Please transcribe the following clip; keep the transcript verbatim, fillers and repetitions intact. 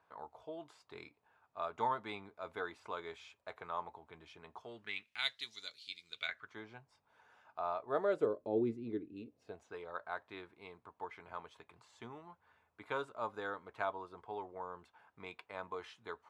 or cold state. Uh, dormant being a very sluggish economical condition, and cold being active without heating the back protrusions. Uh, remoras are always eager to eat since they are active in proportion to how much they consume. Because of their metabolism, polar worms make ambush their